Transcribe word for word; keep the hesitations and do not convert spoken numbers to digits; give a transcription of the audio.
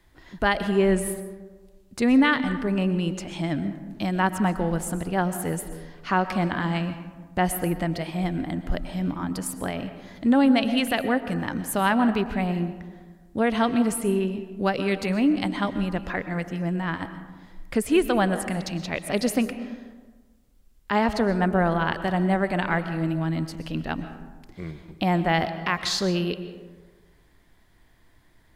But he is doing that and bringing me to him. And that's my goal with somebody else, is how can I best lead them to him and put him on display, and knowing that he's at work in them. So I want to be praying, Lord, help me to see what you're doing and help me to partner with you in that, because he's the one that's going to change hearts. I just think I have to remember a lot that I'm never going to argue anyone into the kingdom, mm. and that actually